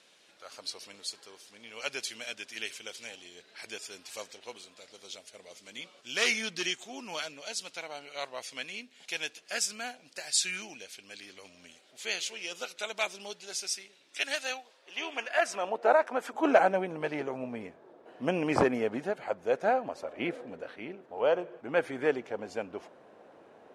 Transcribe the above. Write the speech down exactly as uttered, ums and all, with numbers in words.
تاع خمسة وثمانين وستة وثمانين وأدت فيما أدت إليه في الأثناء لحدث انتفاضة الخبز نتاع ثلاثة جانفي في أربعة وثمانين، لا يدركون وأن أزمة أربعة وثمانين كانت أزمة نتاع سيولة في المالية العمومية وفيها شوية ضغط على بعض المواد الأساسية. كان هذا هو. اليوم الأزمة متراكمة في كل عناوين المالية العمومية، من ميزانية بذاتها بحد ذاتها، مصاريف ومداخيل موارد، بما في ذلك ميزان دفع